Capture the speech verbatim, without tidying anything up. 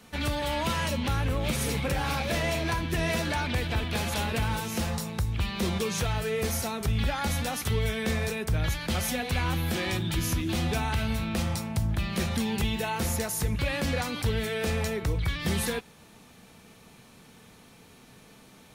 No, hermano, siempre adelante la meta alcanzarás. Cuando llaves abrirás las puertas hacia la felicidad. Que tu vida sea siempre un gran juego.